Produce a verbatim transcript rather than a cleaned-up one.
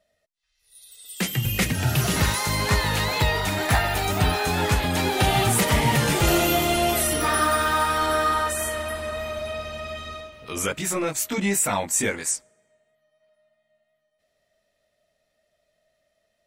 Записано в студии Sound Service.